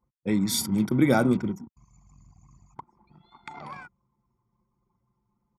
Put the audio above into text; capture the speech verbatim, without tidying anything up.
É isso. Muito obrigado, meu truta.